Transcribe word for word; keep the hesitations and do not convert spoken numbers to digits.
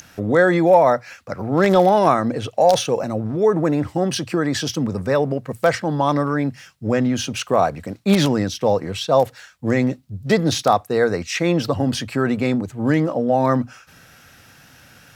where you are, but Ring Alarm is also an award-winning home security system with available professional monitoring when you subscribe. You can easily install it yourself. Ring didn't stop there. They changed the home security game with Ring Alarm